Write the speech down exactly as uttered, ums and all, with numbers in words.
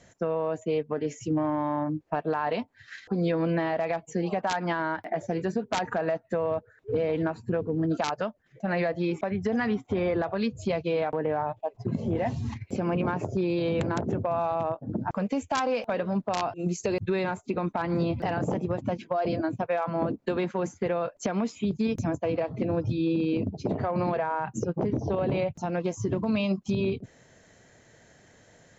se volessimo parlare. Quindi un ragazzo di Catania è salito sul palco e ha letto eh, il nostro comunicato. Sono arrivati un po' di giornalisti e la polizia che voleva farci uscire. Siamo rimasti un altro po' a contestare, poi dopo un po', visto che due nostri compagni erano stati portati fuori e non sapevamo dove fossero, siamo usciti, siamo stati trattenuti circa un'ora sotto il sole, ci hanno chiesto i documenti.